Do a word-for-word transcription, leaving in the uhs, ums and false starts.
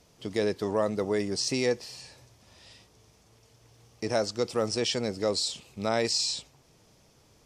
to get it to run the way you see it. It has good transition, it goes nice.